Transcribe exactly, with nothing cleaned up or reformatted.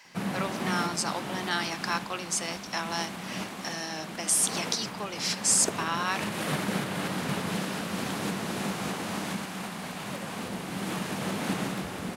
rovná, zaoblená, jakákoliv zeď, ale e, bez jakýkoliv spár.